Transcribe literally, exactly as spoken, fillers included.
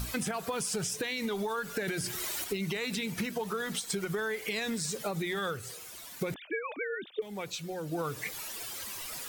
Help us sustain the work that is engaging people groups to the very ends of the earth. But so much more work